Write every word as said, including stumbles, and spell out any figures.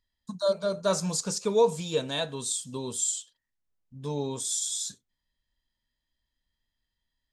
da- da- das músicas que eu ouvia, né? Dos, dos, dos